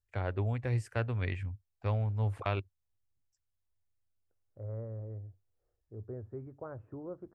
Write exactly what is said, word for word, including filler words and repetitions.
arriscado, muito arriscado mesmo. Então não vale. É, eu pensei que com a chuva